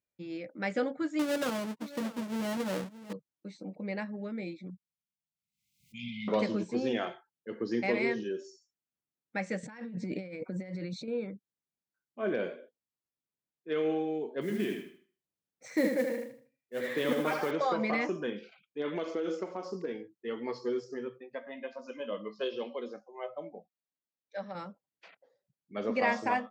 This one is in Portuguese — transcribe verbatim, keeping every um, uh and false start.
E mas eu não cozinho não, eu não costumo cozinhar não, eu costumo comer na rua mesmo. Eu Você gosto de cozinha? cozinhar, eu cozinho É todos os mesmo? dias. Mas você sabe de eh, cozinhar direitinho? Olha, eu eu me viro. Eu tenho Não algumas passa coisas que eu fome, né? faço bem. Tem algumas coisas que eu faço bem, tem algumas coisas que eu ainda tenho que aprender a fazer melhor. Meu feijão, por exemplo, não é tão bom. Aham. Mas eu faço Engraçado uma